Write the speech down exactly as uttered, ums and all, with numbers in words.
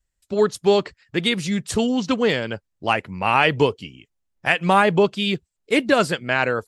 sportsbook that gives you tools to win like MyBookie. At MyBookie, it doesn't matter if